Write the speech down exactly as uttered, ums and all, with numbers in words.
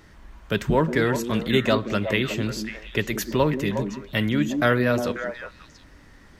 But workers on illegal plantations get exploited and huge areas of